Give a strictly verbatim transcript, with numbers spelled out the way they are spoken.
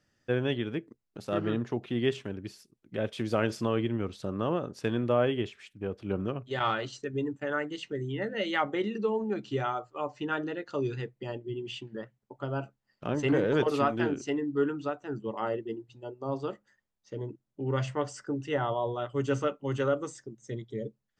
Sınavına girdik. Hı Mesela hı. benim çok iyi geçmedi. Biz gerçi biz aynı sınava girmiyoruz seninle ama senin daha iyi geçmişti diye hatırlıyorum değil mi? Ya işte benim fena geçmedi yine de ya belli de olmuyor ki ya. A- Finallere kalıyor hep yani benim işimde. O kadar Kanka senin evet konu zaten şimdi senin bölüm zaten zor. Ayrı benimkinden daha zor. Senin uğraşmak sıkıntı ya vallahi. Hocası, hocalar da sıkıntı seninkilerin.